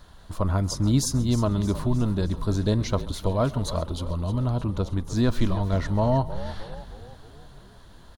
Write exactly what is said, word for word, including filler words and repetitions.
von Hans Nießen jemanden gefunden, der die Präsidentschaft des Verwaltungsrates übernommen hat und das mit sehr viel Engagement